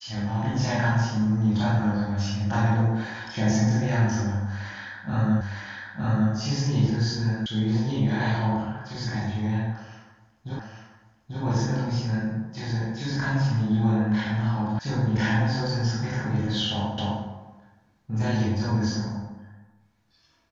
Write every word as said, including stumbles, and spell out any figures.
睫毛，并且钢琴逆转的这个弦带都卷成这个样子了。嗯嗯，其实也就是属于是业余爱好吧，就是感觉，如如果这个东西能，就是就是钢琴你如果能弹得好的，就你弹的时候真是会特别的爽，你在演奏的时候。